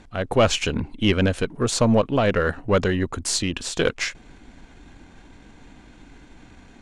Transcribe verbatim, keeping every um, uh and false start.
I question, even if it were somewhat lighter, whether you could see to stitch.